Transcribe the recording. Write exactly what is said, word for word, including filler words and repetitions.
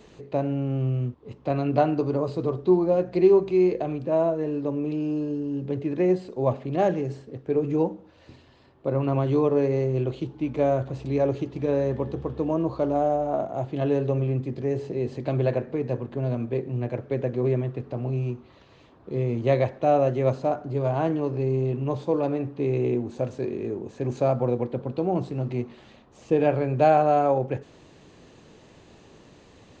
están, están andando pero a paso tortuga. Creo que a mitad del dos mil veintitrés o a finales, espero yo, para una mayor eh, logística, facilidad logística de Deportes Puerto Montt, ojalá a finales del dos mil veintitrés eh, se cambie la carpeta, porque es una, una carpeta que obviamente está muy eh, ya gastada, lleva, lleva años de no solamente usarse, ser usada por Deportes Puerto Montt, sino que ser arrendada o prestada